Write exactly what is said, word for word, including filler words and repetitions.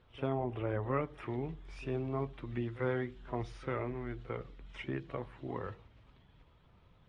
Camel driver two seemed not to be very concerned with the threat of war.